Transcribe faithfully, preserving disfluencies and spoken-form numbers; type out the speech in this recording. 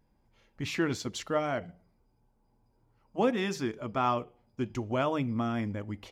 Be sure to subscribe. What is it about the dwelling mind that we